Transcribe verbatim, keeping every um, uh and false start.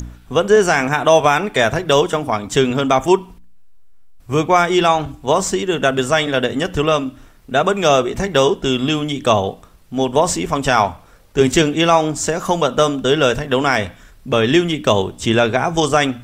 vẫn dễ dàng hạ đo ván kẻ thách đấu trong khoảng chừng hơn ba phút. Vừa qua Y Long, võ sĩ được đặt biệt danh là đệ nhất Thiếu Lâm, đã bất ngờ bị thách đấu từ Lưu Nhị Cẩu, một võ sĩ phong trào. Tưởng chừng Y Long sẽ không bận tâm tới lời thách đấu này, bởi Lưu Nhị Cẩu chỉ là gã vô danh